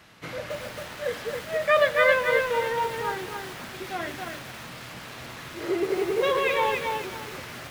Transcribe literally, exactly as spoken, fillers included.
gotta get it. I'm sorry. I'm sorry. Oh my God.